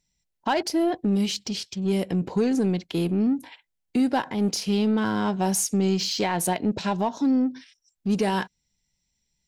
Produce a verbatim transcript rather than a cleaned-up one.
Heute möchte ich dir Impulse mitgeben über ein Thema, was mich ja seit ein paar Wochen wieder